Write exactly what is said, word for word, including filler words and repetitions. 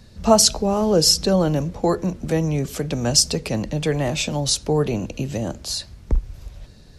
Pascual is still an important venue for domestic and international sporting events.